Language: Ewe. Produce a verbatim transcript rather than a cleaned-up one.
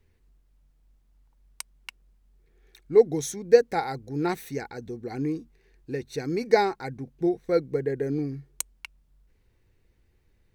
Logosu de ta agu na Fia Adoblanui le Tsiamigã Aɖukpo ƒe gbeɖeɖe nu.